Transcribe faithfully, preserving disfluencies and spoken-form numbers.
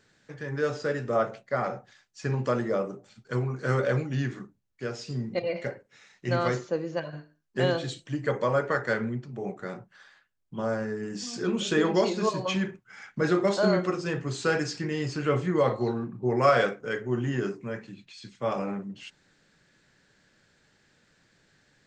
Entender a série Dark, cara, você não tá ligado. É um, é, é um livro que, assim, É. ca- ele vai, Nossa, bizarro. ele te Ah, explica para lá e para cá, é muito bom, cara. Mas eu não sei, eu entendi. gosto desse Vou. tipo, mas eu gosto também, por Ah, exemplo, séries que nem, você já viu a Gol- Goliath, é Golias, né, que, que se fala, né?